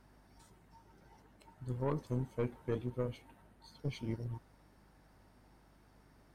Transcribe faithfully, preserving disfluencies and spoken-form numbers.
The whole thing felt fairly rushed, especially when